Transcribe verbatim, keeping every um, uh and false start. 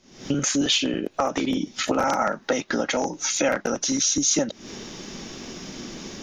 因斯是奥地利福拉尔贝格州费尔德基希县的